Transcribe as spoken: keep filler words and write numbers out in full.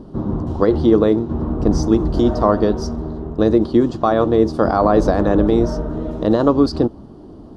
Great healing, can sleep key targets, landing huge bio nades for allies and enemies, and Nano Boost can